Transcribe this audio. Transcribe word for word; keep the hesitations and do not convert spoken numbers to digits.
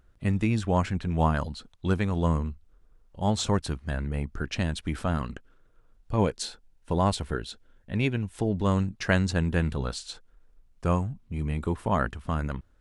In these Washington wilds, living alone, all sorts of men may perchance be found, poets, philosophers, and even full-blown transcendentalists, though you may go far to find them.